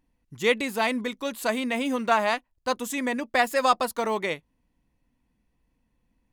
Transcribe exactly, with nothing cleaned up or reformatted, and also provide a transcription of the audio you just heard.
ਜੇ ਡਿਜ਼ਾਈਨ ਬਿਲਕੁਲ ਸਹੀ ਨਹੀਂ ਹੁੰਦਾ ਹੈ, ਤਾਂ ਤੁਸੀਂ ਮੈਨੂੰ ਪੈਸੇ ਵਾਪਸ ਕਰੋਗੇ।